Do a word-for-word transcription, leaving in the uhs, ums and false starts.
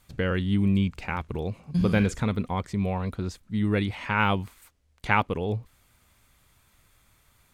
Barry, you need capital. Mm-hmm. But then it's kind of an oxymoron because you already have capital